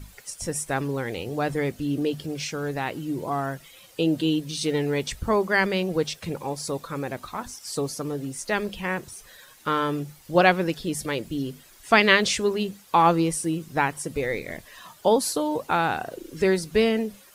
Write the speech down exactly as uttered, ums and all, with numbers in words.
to STEM learning, whether it be making sure that you are engaged in enriched programming, which can also come at a cost. So some of these STEM camps, um, whatever the case might be, financially, obviously, that's a barrier. Also, uh, there's been